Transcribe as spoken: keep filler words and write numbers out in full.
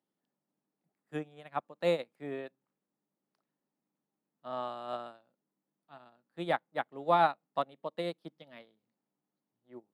คืออย่างนี้นะครับโปเต้คือเอ่อเอ่อคืออยากอยากรู้ว่าตอนนี้โปเต้คิดยังไงอยู่